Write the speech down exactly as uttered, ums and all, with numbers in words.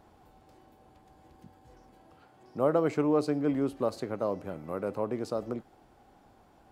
नोएडा में शुरू हुआ सिंगल यूज प्लास्टिक हटाओ अभियान। नोएडा अथॉरिटी के साथ मिल